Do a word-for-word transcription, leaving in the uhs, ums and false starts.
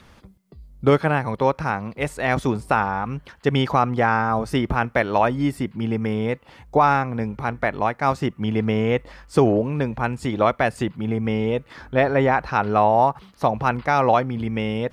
โดยขนาดของตัวถัง เอส แอล ศูนย์สาม จะมีความยาว สี่พันแปดร้อยยี่สิบ มิลลิเมตรกว้าง หนึ่งพันแปดร้อยเก้าสิบ มิลลิเมตรสูง หนึ่งพันสี่ร้อยแปดสิบ มิลลิเมตรและระยะฐานล้อ สองพันเก้าร้อย มิลลิเมตร